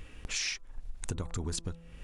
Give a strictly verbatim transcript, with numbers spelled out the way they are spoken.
"Shh," the doctor whispered.